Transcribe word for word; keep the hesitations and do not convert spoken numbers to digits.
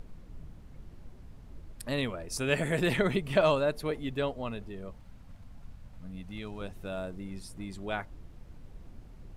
Anyway, so there, there we go. That's what you don't want to do when you deal with uh, these these whack